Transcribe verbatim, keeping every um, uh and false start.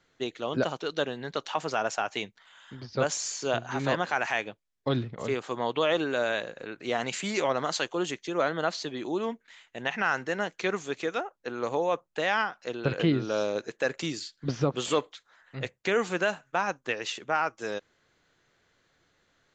بريك لو انت لا هتقدر ان انت تحافظ على ساعتين. بالظبط، بس دي هفهمك النقطة. على حاجه. قولي قولي. في في موضوع ال ال- يعني في علماء سيكولوجي كتير وعلم نفس بيقولوا ان احنا عندنا كيرف كده اللي هو بتاع ال ال تركيز. التركيز. بالظبط. بالظبط. مم. الكيرف ده بعد عش بعد